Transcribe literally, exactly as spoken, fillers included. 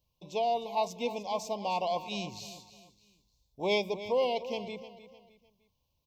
Dajjal has given us a matter of ease, where the prayer can be